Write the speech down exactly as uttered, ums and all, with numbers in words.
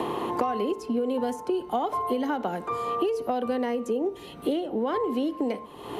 College, University of Allahabad is organizing a one-week